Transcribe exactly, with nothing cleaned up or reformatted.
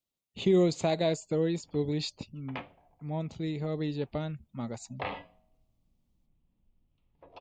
Hero Saga stories published in Monthly Hobby Japan magazine.